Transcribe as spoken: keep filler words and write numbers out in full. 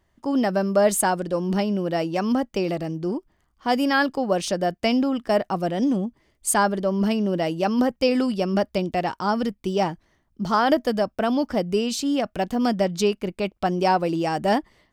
ನಾಲ್ಕು ನವೆಂಬರ್ ಸಾವಿರದ ಒಂಬೈನೂರ ಎಂಬತ್ತೇಳರಂದು ಹದಿನಾಲ್ಕು ವರ್ಷದ ತೆಂಡೂಲ್ಕರ್ ಅವರನ್ನು ಸಾವಿರದ ಒಂಬೈನೂರ ಎಂಬತ್ತೇಳು-ಎಂಬತ್ತೆಂಟರ ಆವೃತ್ತಿಯ ಭಾರತದ ಪ್ರಮುಖ ದೇಶೀಯ ಪ್ರಥಮ ದರ್ಜೆ ಕ್ರಿಕೆಟ್ ಪಂದ್ಯಾವಳಿಯಾದ